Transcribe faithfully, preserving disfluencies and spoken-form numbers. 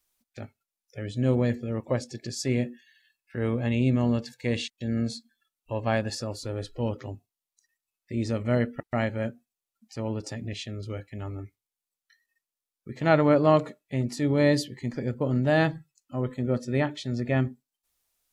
So there is no way for the requester to see it through any email notifications or via the self-service portal. These are very private to all the technicians working on them. We can add a work log in two ways. We can click the button there, or we can go to the actions again